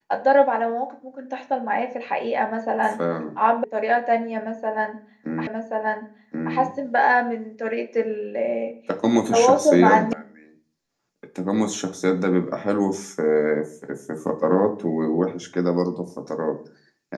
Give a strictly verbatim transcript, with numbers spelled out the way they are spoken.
أتدرّب على مواقف ممكن تحصل معايا في الحقيقة مثلًا، فعلًا. أعبّر بطريقة تانية مثلًا، إمم. أح مثلًا إمم. أحسّن بقى من طريقة ال تقمُّص التواصل مع الشخصيات الن ده بي التقمُّص الشخصيات ده بيبقى حلو في في في فترات ووِحِش كده برضه في فترات.